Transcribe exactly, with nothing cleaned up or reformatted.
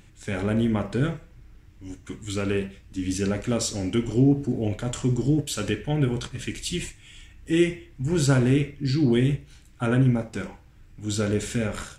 faire l'animateur. Vous, vous allez diviser la classe en deux groupes ou en quatre groupes, ça dépend de votre effectif. Et vous allez jouer à l'animateur. Vous allez faire